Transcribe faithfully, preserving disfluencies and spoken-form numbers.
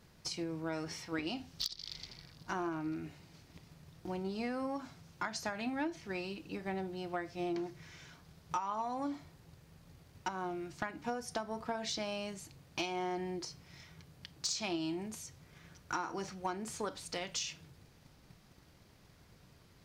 to row three. Um, when you are starting row three, you're going to be working all um, front post double crochets and chains uh, with one slip stitch.